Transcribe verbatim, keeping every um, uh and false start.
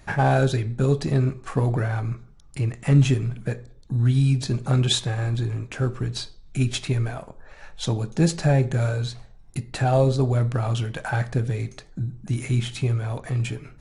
has a built-in program, an engine that reads and understands and interprets H T M L. So what this tag does, it tells the web browser to activate the H T M L engine.